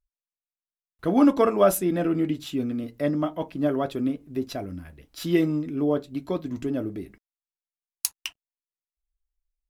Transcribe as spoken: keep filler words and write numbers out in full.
Kawuono kor lwasi nero ni odiechieng'ni en ma ok inyal wacho ni dhi chalo nade. Chieng', luoch gi koth duto nyalo bedo.